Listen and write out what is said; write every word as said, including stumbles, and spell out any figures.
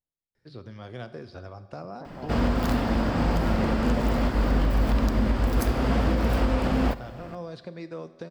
Eso, te imagínate, se levantaba, ¡pum! No, no, es que me he ido,